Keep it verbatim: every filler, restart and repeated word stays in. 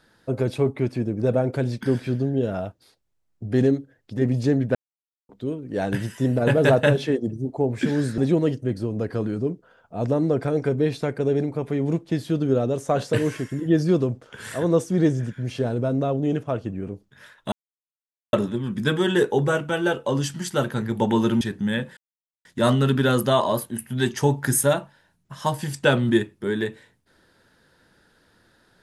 Kanka çok kötüydü. Bir de ben Kalecik'te okuyordum ya. Benim gidebileceğim bir berber yoktu. Yani gittiğim berber zaten şeydi, bizim komşumuzdu. Sadece ona gitmek zorunda kalıyordum. Adam da kanka beş dakikada benim kafayı vurup kesiyordu birader. Saçlar o şekilde geziyordum. Ama nasıl bir rezillikmiş yani. Ben daha bunu yeni fark ediyorum. Vardı değil mi? Bir de böyle o berberler alışmışlar kanka babalarım etmeye. Yanları biraz daha az, üstü de çok kısa. Hafiften bir böyle